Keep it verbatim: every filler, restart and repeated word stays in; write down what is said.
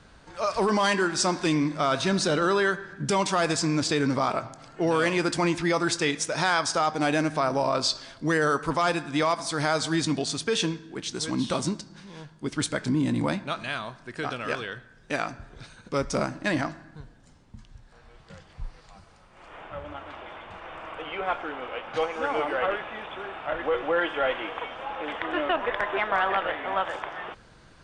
A reminder to something uh, Jim said earlier, don't try this in the state of Nevada or no. any of the twenty-three other states that have stop and identify laws where, provided that the officer has reasonable suspicion, which this which, one doesn't, yeah. with respect to me anyway. Not now. They could have done uh, it yeah. earlier. Yeah. But uh, anyhow. I will not remove it. You have to remove it. Go ahead and no, remove your I I D. Refuse to re I refuse. Where, where is your I D? This is so good for camera. I love it. I love it.